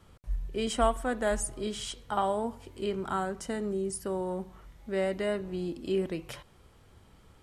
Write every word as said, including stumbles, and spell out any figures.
Ich hoffe, dass ich auch im Alter nie so werde wie Erik.